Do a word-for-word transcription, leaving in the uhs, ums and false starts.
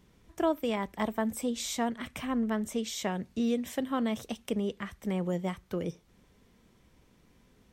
Adroddiad ar fanteision ac anfanteision un ffynhonnell egni adnewyddiadwy.